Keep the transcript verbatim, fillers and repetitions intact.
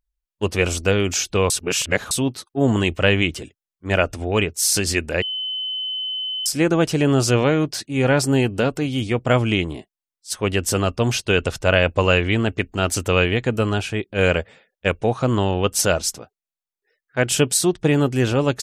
Утверждают, что Священсуд — умный правитель, миротворец, созидатель. Следователи называют и разные даты ее правления. Сходятся на том, что это вторая половина пятнадцатого века до нашей эры, эпоха Нового Царства. Хатшепсут принадлежала к